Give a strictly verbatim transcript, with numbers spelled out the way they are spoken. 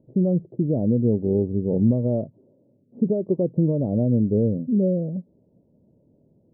실망시키지 않으려고, 그리고 엄마가 싫어할 것 같은 건 안 하는데 네.